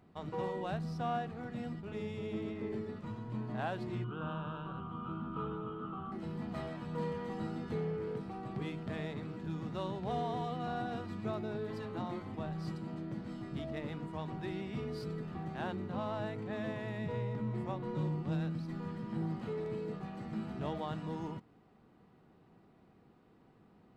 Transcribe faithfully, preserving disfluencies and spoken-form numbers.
On the west side heard him plead as he bled. We came to the wall as brothers in our quest. He came from the east and I came from the west. No one moved.